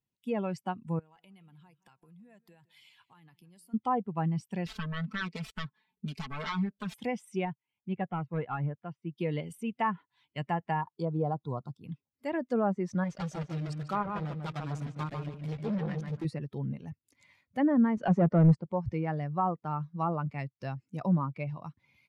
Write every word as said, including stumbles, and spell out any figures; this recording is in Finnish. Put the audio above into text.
Kieloista voi olla enemmän haittaa kuin hyötyä, ainakin jos on taipuvainen stressaamaan kaikesta, mikä voi aiheuttaa stressiä, mikä taas voi aiheuttaa sikiölle sitä ja tätä ja vielä tuotakin. Tervetuloa siis Naisasiatoimisto Kaarpalan Tapanaisen pariin, eli puhenaisten kyselytunnille. Tänään Naisasiatoimisto pohtii jälleen valtaa, vallankäyttöä ja omaa kehoa.